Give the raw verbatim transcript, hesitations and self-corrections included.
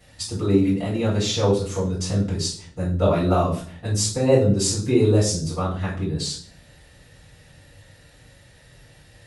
to believe in any other shelter from the tempest than thy love, and spare them the severe lessons of unhappiness.